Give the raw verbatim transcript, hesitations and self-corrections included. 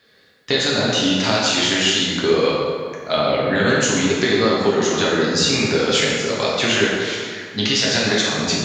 电车难题它其实是一个，呃，人文主义的悖论，或者说叫人性的选择吧。就是你可以想象一个场景，